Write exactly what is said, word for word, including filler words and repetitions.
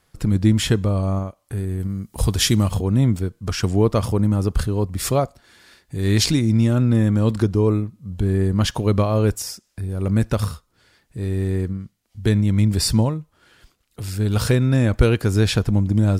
אתם יודעים שבחודשים האחרונים ובשבועות האחרונים מאז הבחירות בפרט, יש לי עניין מאוד גדול במה שקורה בארץ על המתח בין ימין ושמאל, ולכן הפרק הזה שאתם עומדים